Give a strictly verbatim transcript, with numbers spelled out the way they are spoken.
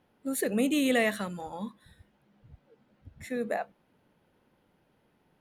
รู้สึกไม่ดีเลยค่ะหมอ คือแบบ